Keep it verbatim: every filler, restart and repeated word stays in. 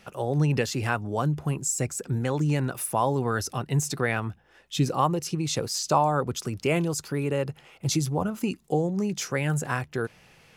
Not only does she have one point six million followers on Instagram, she's on the T V show Star, which Lee Daniels created, and she's one of the only trans actors.